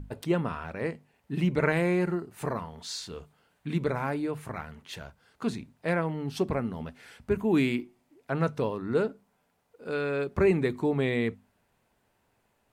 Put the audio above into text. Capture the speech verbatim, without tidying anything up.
a chiamare Libraire France, libraio Francia. Così, era un soprannome. Per cui Anatole eh, prende come